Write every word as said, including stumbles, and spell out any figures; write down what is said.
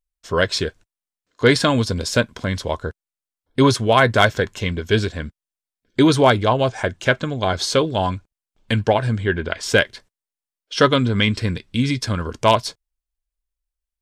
Phyrexia. Glaceon was an Ascent planeswalker. It was why Dyfed came to visit him. It was why Yawmoth had kept him alive so long and brought him here to dissect. Struggling to maintain the easy tone of her thoughts,